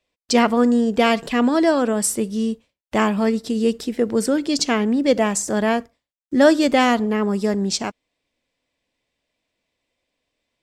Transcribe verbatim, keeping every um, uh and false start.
جوانی در کمال آراستگی در حالی که یک کیف بزرگ چرمی به دست دارد لای در نمایان می شود.